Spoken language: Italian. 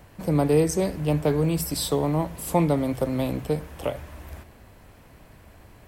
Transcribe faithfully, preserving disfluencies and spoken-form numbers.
Nel malese gli antagonisti sono, fondamentalmente, tre.